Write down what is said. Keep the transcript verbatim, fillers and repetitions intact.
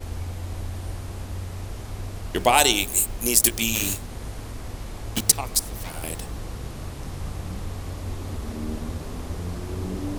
Your body needs to be detoxified.